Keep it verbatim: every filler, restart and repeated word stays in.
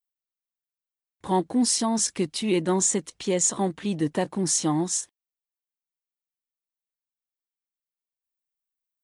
Prends conscience que tu es dans cette pièce remplie de ta conscience.